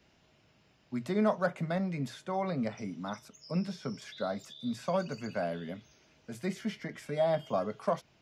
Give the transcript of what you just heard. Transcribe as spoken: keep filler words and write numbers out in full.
We do not recommend installing a heat mat under substrate inside the vivarium, as this restricts the airflow across